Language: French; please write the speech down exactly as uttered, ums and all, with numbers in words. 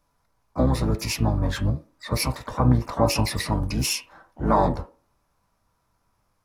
onze lotissement Mejmon, soixante-trois mille trois cent soixante-dix Landes